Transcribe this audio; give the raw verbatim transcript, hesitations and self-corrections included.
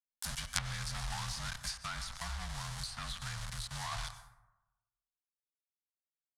Camisa rosa, está esparramando seus membros no ar.